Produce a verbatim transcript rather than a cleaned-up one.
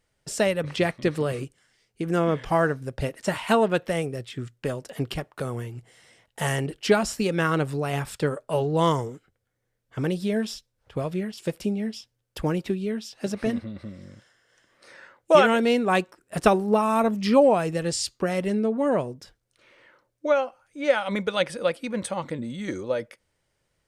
say it objectively, even though I'm a part of the pit. It's a hell of a thing that you've built and kept going. And just the amount of laughter alone, how many years? twelve years? fifteen years? twenty-two years has it been? Well, you know what I mean? Like, it's a lot of joy that is spread in the world. Well, yeah. I mean, but like, like even talking to you, like,